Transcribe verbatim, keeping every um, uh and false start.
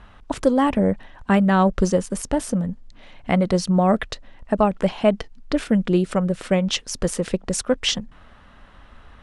Of the latter, I now possess a specimen, and it is marked about the head differently from the French specific description.